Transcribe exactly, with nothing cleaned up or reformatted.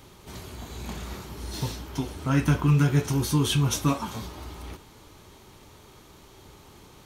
とライタ君だけ逃走しました。